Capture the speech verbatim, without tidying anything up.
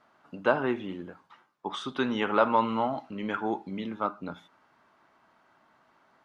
Dharréville, pour soutenir l'amendement numéro mille vingt-neuf.